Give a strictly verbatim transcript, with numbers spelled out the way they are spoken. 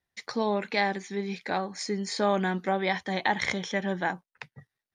clwr gerdd fuddugol sy'n sôn am brofiadau erchyll y rhyfel.